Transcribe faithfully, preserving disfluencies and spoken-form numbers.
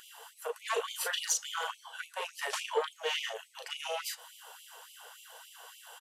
The beauty for this man, I think that the old man would leave.